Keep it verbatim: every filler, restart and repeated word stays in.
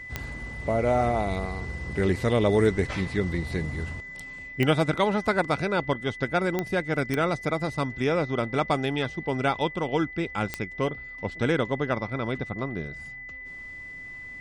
para realizar las labores de extinción de incendios. Y nos acercamos hasta Cartagena porque Ostecar denuncia que retirar las terrazas ampliadas durante la pandemia supondrá otro golpe al sector hostelero. COPE Cartagena, Maite Fernández.